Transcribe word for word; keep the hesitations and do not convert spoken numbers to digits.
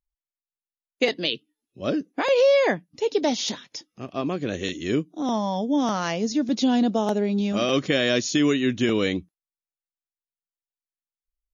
Hit me. What? Right here. Take your best shot. I I'm not gonna hit you. Oh, why? Is your vagina bothering you? Okay, I see what you're doing.